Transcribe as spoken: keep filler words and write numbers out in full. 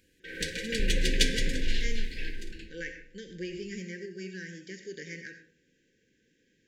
No, hand, like not waving, he never wave lah, he just put the hand up.